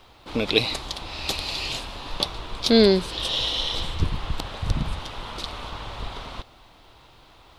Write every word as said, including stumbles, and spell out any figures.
Definitely. Hmm.